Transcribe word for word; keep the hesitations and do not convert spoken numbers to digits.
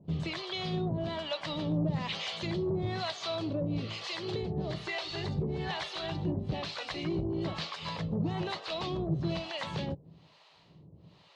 sin miedo a la locura, sin miedo a sonreír, sin miedo sientes que la suerte está contigo, jugando con sueños.